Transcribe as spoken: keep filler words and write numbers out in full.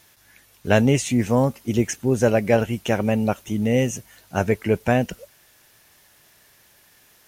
L'année suivante, il expose à la galerie Carmen Martínez avec le peintre